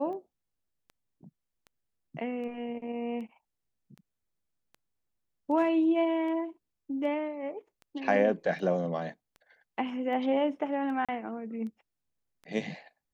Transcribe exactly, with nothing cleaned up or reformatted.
آه ويا ده الحياة بتحلى وانا معاك. الحياة تحلى وانا معايا. اهو دي. ايه